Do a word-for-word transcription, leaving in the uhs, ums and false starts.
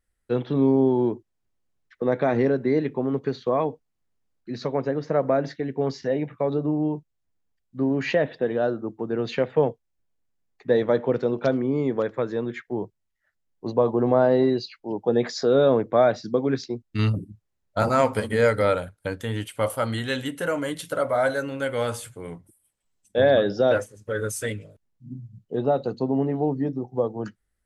tanto no, tipo, na carreira dele como no pessoal, ele só consegue os trabalhos que ele consegue por causa do, do chefe, tá ligado? Do Poderoso Chefão. Que daí vai cortando o caminho, vai fazendo, tipo, os bagulho mais, tipo, conexão e pá, esses bagulho assim. Uhum. Ah, não, peguei agora. Eu entendi. Tipo, a família literalmente trabalha no negócio, tipo, É, exato, essas coisas assim. exato, é todo mundo envolvido com o bagulho.